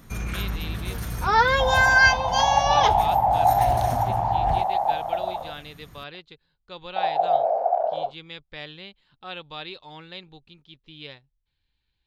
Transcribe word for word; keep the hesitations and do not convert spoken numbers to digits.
बारे च घबराए दा आं की जे में पैह्‌लें हर बारी ऑनलाइन बुकिंग कीती ऐ।